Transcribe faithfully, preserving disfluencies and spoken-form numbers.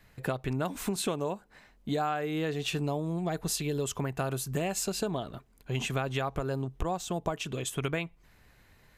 backup não funcionou. E aí a gente não vai conseguir ler os comentários dessa semana. A gente vai adiar para ler no próximo parte dois, tudo bem?